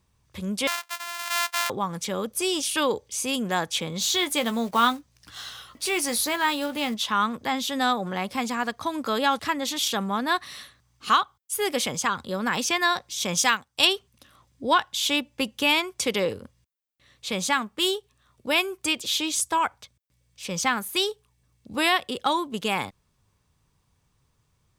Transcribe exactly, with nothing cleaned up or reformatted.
凭借网球技术吸引了全世界的目光。句子虽然有点长，但是呢，我们来看一下它的空格要看的是什么呢？好，四个选项有哪一些呢？选项 A What she began to do， 选项 B When did she start， 选项 C Where it all began。